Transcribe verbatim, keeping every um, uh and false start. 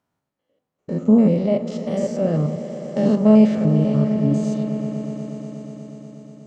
Avoid it as well. Away from the office.